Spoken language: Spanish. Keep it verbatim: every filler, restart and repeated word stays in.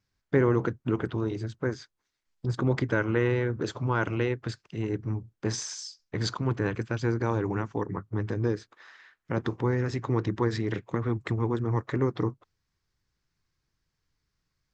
pero lo que, lo que tú dices, pues, es como quitarle, es como darle, pues, eh, mm, pues, es como tener que estar sesgado de alguna forma, ¿me entendés? Para tú poder así como tipo decir cuál jue- que un juego es mejor que el otro,